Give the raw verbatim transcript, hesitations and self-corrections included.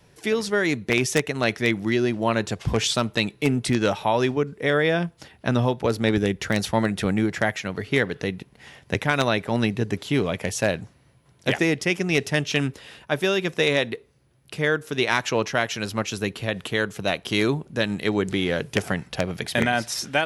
feels very basic and like they really wanted to push something into the Hollywood area, and the hope was maybe they'd transform it into a new attraction over here, but they they kind of like only did the queue, like I said. If yeah. they had taken the attention, I feel like if they had cared for the actual attraction as much as they had cared for that queue, then it would be a different type of experience. And that's